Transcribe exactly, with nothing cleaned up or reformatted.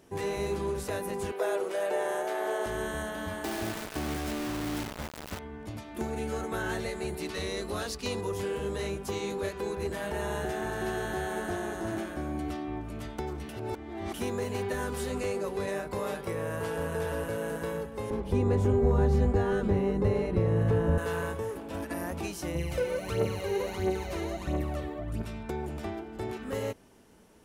下次只巴鲁拉拉Tutti normale minti de guaskin bo shi mei chi we kudinara Kimeni dam shingenga we akwaka Kime shungwa shinga meneria Para kishe